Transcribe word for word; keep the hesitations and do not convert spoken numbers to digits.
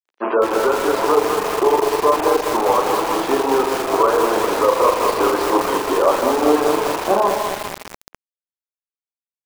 Для обязательства до совместному обеспечению военной безопасности Республики Армения